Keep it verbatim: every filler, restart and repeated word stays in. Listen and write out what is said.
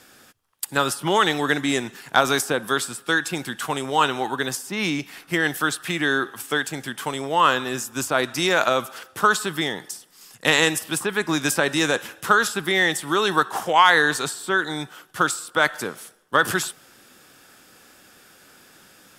Now this morning, we're going to be in, as I said, verses thirteen through twenty-one, and what we're going to see here in First Peter thirteen through twenty-one is this idea of perseverance. And specifically this idea that perseverance really requires a certain perspective, right? Pers-